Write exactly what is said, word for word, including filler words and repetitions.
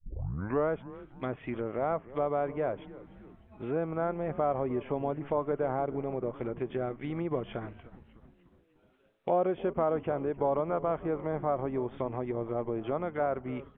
رشت مسیر رفت و برگشت. ضمناً محورهای شمالی فاقد هر گونه مداخلات جوی می باشند. بارش پراکنده باران در برخی از محورهای استانهای آذربایجان غربی